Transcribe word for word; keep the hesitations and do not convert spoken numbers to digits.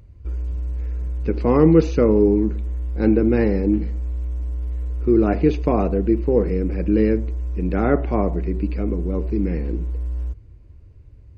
The farm was sold, and the man who, like his father before him, had lived in dire poverty, become a wealthy man.